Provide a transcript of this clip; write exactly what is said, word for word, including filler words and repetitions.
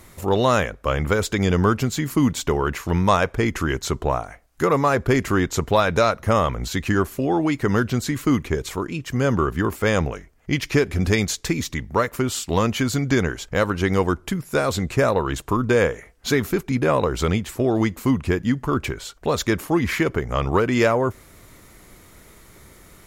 Reliant by investing in emergency food storage from My Patriot Supply. Go to my patriot supply dot com and secure four-week emergency food kits for each member of your family. Each kit contains tasty breakfasts, lunches, and dinners, averaging over two thousand calories per day. Save fifty dollars on each four-week food kit you purchase. Plus, get free shipping on Ready Hour.